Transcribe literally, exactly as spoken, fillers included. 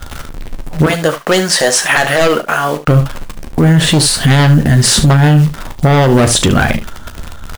When the princess had held out a gracious hand and smiled, all was delight.